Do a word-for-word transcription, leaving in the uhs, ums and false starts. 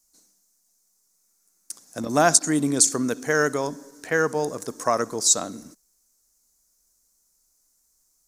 And the last reading is from the parable of the prodigal son.